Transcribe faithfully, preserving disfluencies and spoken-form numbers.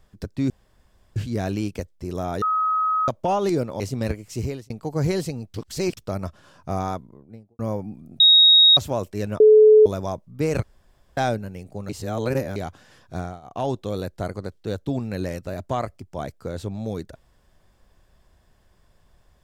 tyhjää liiketilaa. Ja paljon on esimerkiksi Helsingin, koko Helsingin seitsemän niin no, asfaltien oleva verkko täynnä niin kuin ja ää, autoille tarkoitettuja tunneleita ja parkkipaikkoja ja sun muita.